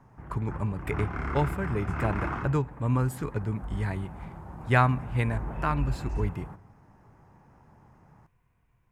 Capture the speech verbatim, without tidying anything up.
ꯈꯣꯡꯎꯞ ꯑꯃ ꯀꯛꯑꯦ ꯑꯣꯐꯔ ꯂꯩꯔꯤꯀꯥꯟꯗ, ꯑꯗꯣ ꯃꯃꯜꯁꯨ ꯑꯗꯨꯝ ꯌꯥꯏꯌꯦ, ꯌꯥꯝ ꯍꯦꯟꯅ ꯇꯥꯡꯕꯁꯨ ꯑꯣꯏꯗꯦ꯫